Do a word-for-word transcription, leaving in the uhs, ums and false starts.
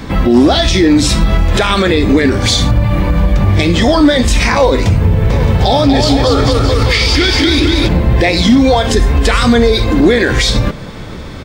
Legends dominate winners. And your mentality on this earth should be that you want to dominate winners.